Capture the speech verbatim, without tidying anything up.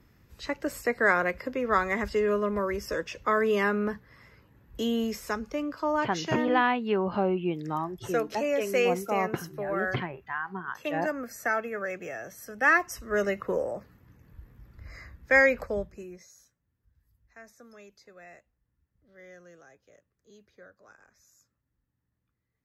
Check the sticker out. I could be wrong. I have to do a little more research. R E M E something collection. So K S A stands for Kingdom of Saudi Arabia. So that's really cool. Very cool piece. Has some weight to it. Really like it. E Pure Glass.